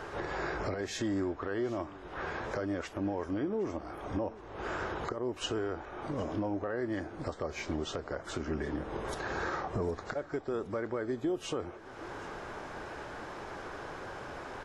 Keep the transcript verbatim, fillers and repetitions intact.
Россию и Украину, конечно, можно и нужно, но коррупция на Украине достаточно высока, к сожалению. Вот. Как эта борьба ведется?